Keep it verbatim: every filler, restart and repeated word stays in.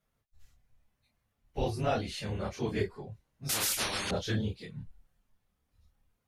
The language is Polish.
"Poznali się na człowieku, zostałem naczelnikiem."